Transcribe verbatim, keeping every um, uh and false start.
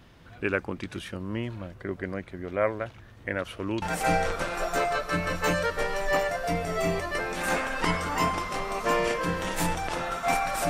de la Constitución misma. Creo que no hay que violarla en absoluto.